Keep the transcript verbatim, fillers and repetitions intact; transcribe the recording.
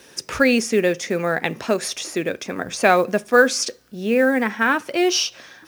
It's pre-pseudotumor and post-pseudotumor. So the first year and a half-ish,